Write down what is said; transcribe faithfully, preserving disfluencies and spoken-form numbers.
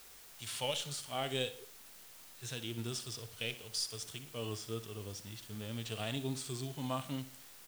die Forschungsfrage ist halt eben das, was auch prägt, ob es was Trinkbares wird oder was nicht. Wenn wir irgendwelche Reinigungsversuche machen,